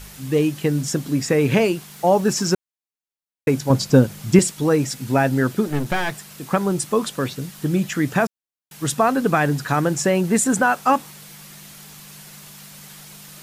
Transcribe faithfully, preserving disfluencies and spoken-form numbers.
they can simply say, hey, all this is a States wants to displace Vladimir Putin. In fact, the Kremlin spokesperson, Dmitry Peskov, responded to Biden's comments saying this is not up